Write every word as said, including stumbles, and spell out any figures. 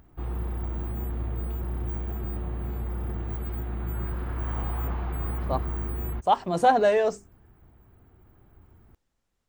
صح صح، ما سهله ايه يا اسطى.